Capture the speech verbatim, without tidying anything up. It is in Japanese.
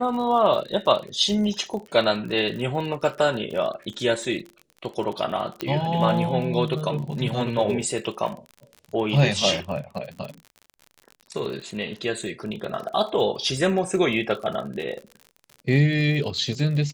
ナムは、やっぱ親日国家なんで、日本の方には行きやすいところかなっていうふうに、まあ日本語とかも、日本のお店とかも多いですし、はいはいはいはいはい。そうですね、行きやすい国かな。あと、自然もすごい豊かなんで、へえ、あ、自然です